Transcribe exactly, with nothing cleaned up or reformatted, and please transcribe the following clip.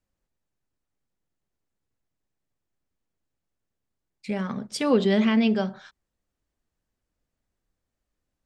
这样，其实我觉得他那个